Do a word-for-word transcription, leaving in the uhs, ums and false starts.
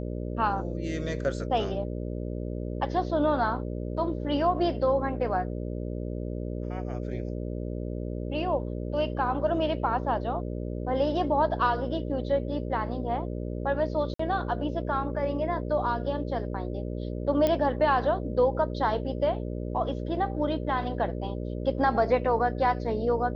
हाँ, तो ये मैं कर सकता सही है। हूँ। अच्छा सुनो ना, तुम फ्री हो भी दो घंटे बाद? हाँ हाँ, फ्री हूँ। फ्री हो तो एक काम करो, मेरे पास आ जाओ। भले ही ये बहुत आगे की फ्यूचर की प्लानिंग है, पर मैं सोच रही हूँ ना अभी से काम करेंगे ना तो आगे हम चल पाएंगे। तुम मेरे घर पे आ जाओ, दो कप चाय पीते हैं और इसकी ना पूरी प्लानिंग करते हैं, कितना बजट होगा, क्या चाहिए होगा,